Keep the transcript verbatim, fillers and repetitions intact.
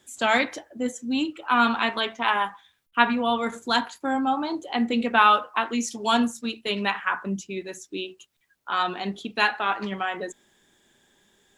start this week, um, I'd like to uh, have you all reflect for a moment and think about at least one sweet thing that happened to you this week, um, and keep that thought in your mind as